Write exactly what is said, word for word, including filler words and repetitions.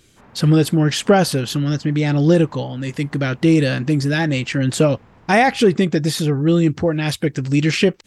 someone that's more expressive, someone that's maybe analytical, and they think about data and things of that nature. And so I actually think that this is a really important aspect of leadership